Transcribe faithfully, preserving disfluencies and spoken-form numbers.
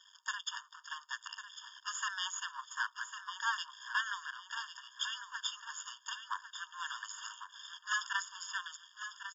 trecentotrentatré, sms e WhatsApp vocali al numero cinque cinque sei tre quattro due nove sei. Non trasmissione, non trasmissione.